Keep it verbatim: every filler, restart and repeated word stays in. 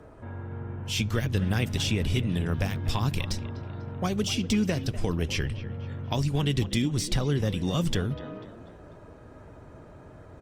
She grabbed a knife that she had hidden in her back pocket. Why would she do that to poor Richard? All he wanted to do was tell her that he loved her.